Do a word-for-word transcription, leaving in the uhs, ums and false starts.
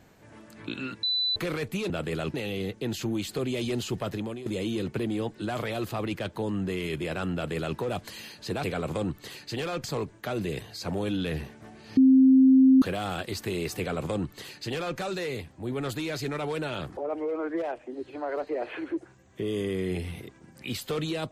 que retienda de la, eh, en su historia y en su patrimonio, de ahí el premio La Real Fábrica Conde de Aranda del Alcora. Será de galardón. Señor alcalde Samuel, eh, será este, este galardón. Señor alcalde, muy buenos días y enhorabuena. Hola, muy buenos días y muchísimas gracias. Eh, historia,